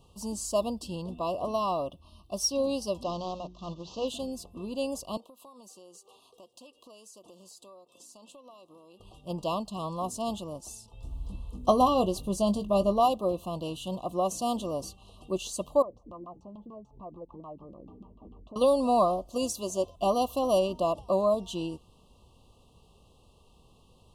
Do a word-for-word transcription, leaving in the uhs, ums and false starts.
two thousand seventeen by Aloud, a series of dynamic conversations, readings, and performances that take place at the historic Central Library in downtown Los Angeles. Aloud is presented by the Library Foundation of Los Angeles, which supports the Los Angeles Public Library. To learn more, please visit L F L A dot org.